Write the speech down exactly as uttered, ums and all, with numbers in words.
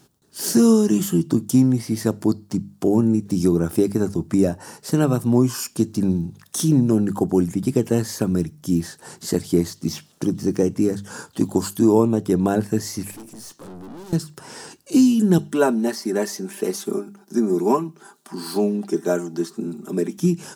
Θεωρείς ότι το κίνησης αποτυπώνει τη γεωγραφία και τα τοπία σε έναν βαθμό ίσως και την κοινωνικοπολιτική κατάσταση της Αμερικής στις αρχές της τρίτης δεκαετίας του εικοστού αιώνα και μάλιστα στις συνθήκες της πανδημίας, ή είναι απλά μια σειρά συνθέσεων δημιουργών που ζουν και εργάζονται στην Αμερική